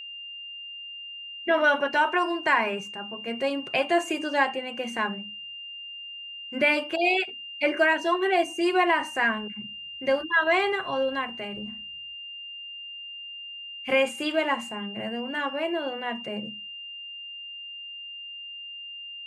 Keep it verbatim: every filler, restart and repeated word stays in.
No, bueno, pues te voy a preguntar esta, porque esta, imp- esta sí tú te la tienes que saber. ¿De qué el corazón recibe la sangre? ¿De una vena o de una arteria? Recibe la sangre, ¿de una vena o de una arteria?